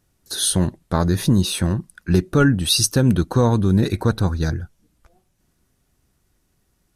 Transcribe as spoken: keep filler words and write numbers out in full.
sont, par définition, les pôles du système de coordonnées équatoriales.